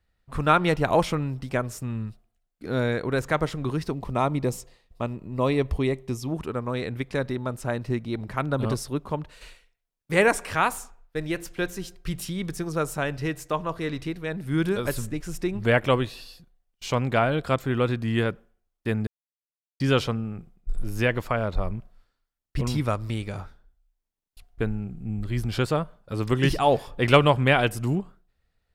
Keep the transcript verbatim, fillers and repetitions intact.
Konami hat ja auch schon die ganzen, äh, oder es gab ja schon Gerüchte um Konami, dass man neue Projekte sucht oder neue Entwickler, denen man Silent Hill geben kann, damit ja. es zurückkommt. Wäre das krass, wenn jetzt plötzlich P T bzw. Silent Hills doch noch Realität werden würde das als nächstes Ding? Wäre, glaube ich, schon geil, gerade für die Leute, die den dieser schon sehr gefeiert haben. P T Und war mega. Ich bin ein Riesenschisser. Also wirklich. Ich auch. Ich glaube noch mehr als du.